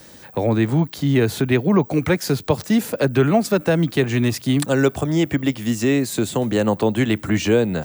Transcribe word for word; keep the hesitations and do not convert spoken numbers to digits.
Rendez-vous qui se déroule au complexe sportif de Lansvata. Michael Juneski. Le premier public visé, ce sont bien entendu les plus jeunes.